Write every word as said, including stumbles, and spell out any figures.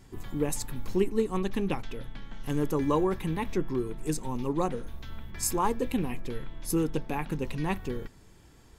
rests completely on the conductor and that the lower connector groove is on the rudder. Slide the connector so that the back of the connector